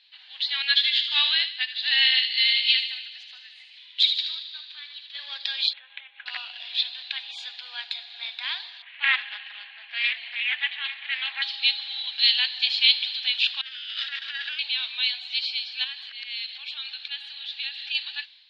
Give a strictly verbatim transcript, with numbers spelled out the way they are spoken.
uczniom naszej szkoły, także jestem do dyspozycji. Czy trudno Pani było dojść do tego, żeby Pani zdobyła ten medal? Bardzo trudno. To jest, ja zaczęłam trenować w wieku lat dziesięciu tutaj w szkole. Mając dziesięć lat poszłam do klasy łyżwiarskiej, bo tak